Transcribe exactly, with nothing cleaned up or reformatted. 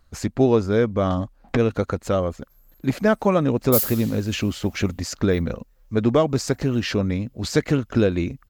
הסיפור הזה בפרק הקצר הזה. לפני הכל אני רוצה להתחיל עם איזשהו סוג של דיסקליימר. מדובר בסקר ראשוני, הוא סקר כללי,